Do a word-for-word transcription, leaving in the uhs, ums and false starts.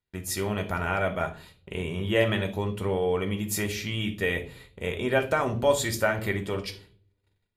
coalizione panaraba in Yemen contro le milizie sciite, eh, in realtà un po' si sta anche ritorcendo.